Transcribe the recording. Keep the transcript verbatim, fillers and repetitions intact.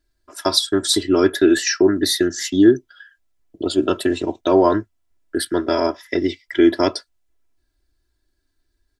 fast fünfzig Leute ist schon ein bisschen viel. Und das wird natürlich auch dauern, bis man da fertig gegrillt hat.